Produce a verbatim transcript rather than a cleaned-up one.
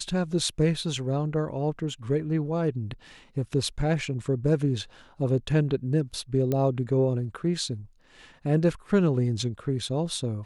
have the spaces round our altars greatly widened, if this passion for bevies of attendant nymphs be allowed to go on increasing, and if crinolines increase also.